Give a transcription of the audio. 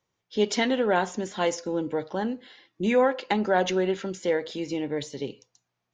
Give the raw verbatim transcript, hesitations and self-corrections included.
He attended Erasmus High School in Brooklyn, New York and graduated from Syracuse University.